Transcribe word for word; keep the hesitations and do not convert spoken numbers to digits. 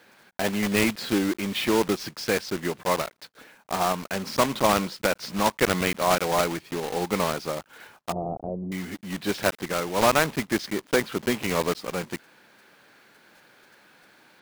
and you need to ensure the success of your product. Um, and sometimes that's not going to meet eye to eye with your organizer, uh, and you you just have to go, well, I don't think this, thanks for thinking of us, I don't think